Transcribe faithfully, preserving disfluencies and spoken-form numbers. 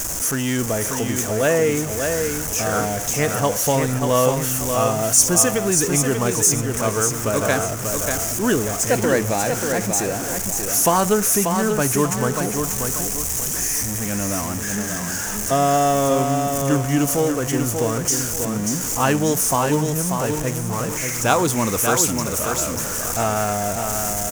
For You by Colbie Caillat, uh, Can't Help Falling in Love, uh, specifically the Ingrid Michaelson cover, but, okay. uh, but okay. uh, really awesome. It's got the right vibe. I can see that. I can see that. Father Figure by George Michael. I don't think I know that one. I know that one. Um, You're Beautiful by James Blunt. Mm-hmm. I Will Follow Him by Peggy March. That was one of the first ones. One of the first ones. Uh,